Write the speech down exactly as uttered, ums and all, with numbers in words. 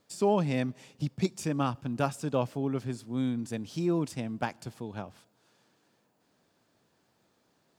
saw him, he picked him up and dusted off all of his wounds and healed him back to full health.